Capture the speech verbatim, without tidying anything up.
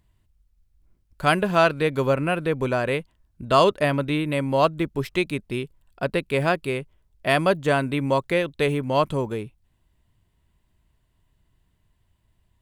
ਖੰਡਹਾਰ ਦੇ ਗਵਰਨਰ ਦੇ ਬੁਲਾਰੇ, ਦਾਊਦ ਅਹਿਮਦੀ ਨੇ ਮੌਤ ਦੀ ਪੁਸ਼ਟੀ ਕੀਤੀ ਅਤੇ ਕਿਹਾ ਕਿ ਅਹਿਮਦ ਜਾਨ ਦੀ ਮੌਕੇ ਉੱਤੇ ਹੀ ਮੌਤ ਹੋ ਗਈ।